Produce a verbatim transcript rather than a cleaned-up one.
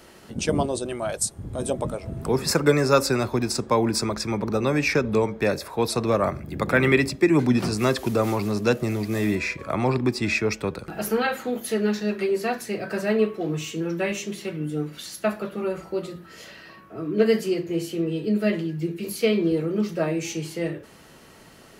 и чем оно занимается. Пойдем покажу. Офис организации находится по улице Максима Богдановича, дом пять, вход со двора. И, по крайней мере, теперь вы будете знать, куда можно сдать ненужные вещи, а может быть еще что-то. Основная функция нашей организации – оказание помощи нуждающимся людям, в состав которой входят многодетные семьи, инвалиды, пенсионеры, нуждающиеся.